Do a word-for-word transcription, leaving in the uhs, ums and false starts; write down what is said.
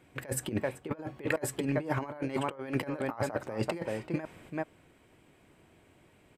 का स्किन का इसके वाला पेट का स्किन भी हमारा नेक्स्ट वेवन के अंदर आ सकता है। ठीक है, ठीक है मैं